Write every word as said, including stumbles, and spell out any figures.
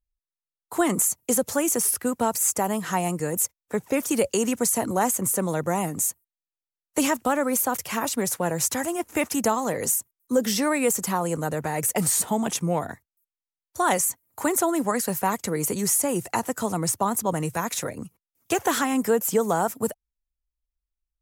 Quince is a place to scoop up stunning high-end goods for fifty to eighty percent less than similar brands. They have buttery soft cashmere sweaters starting at fifty dollars, luxurious Italian leather bags, and so much more. Plus, Quince only works with factories that use safe, ethical, and responsible manufacturing. Get the high-end goods you'll love with